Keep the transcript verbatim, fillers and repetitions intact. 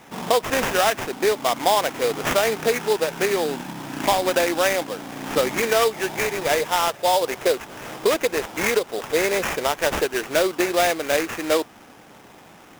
Folks, this is actually built by Monaco, the same people that build Holiday Rambler. So you know you're getting a high-quality coach. Look at this beautiful finish, and like I said, there's no delamination, no